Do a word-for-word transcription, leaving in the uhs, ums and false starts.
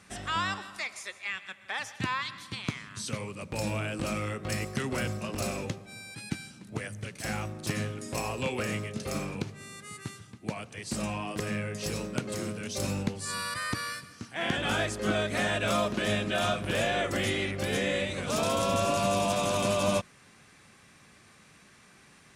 I'll fix it, and the best I can. So the Boilermaker went below, with the captain following in tow. What they saw there chilled them to their souls. An iceberg had opened a very big hole.